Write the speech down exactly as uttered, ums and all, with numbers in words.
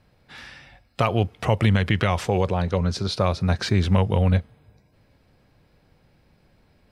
That will probably maybe be our forward line going into the start of next season, won't it?